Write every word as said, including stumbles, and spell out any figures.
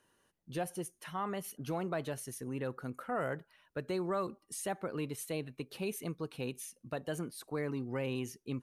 Justice Thomas, joined by Justice Alito, concurred, but they wrote separately to say that the case implicates but doesn't squarely raise